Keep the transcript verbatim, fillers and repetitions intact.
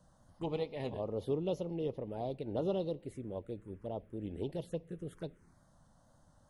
कुफ्र एक अहद है। और रसूलुल्लाह सल्लल्लाहु अलैहि वसल्लम ने यह फरमाया कि नज़र अगर किसी मौके के ऊपर आप पूरी नहीं कर सकते तो उसका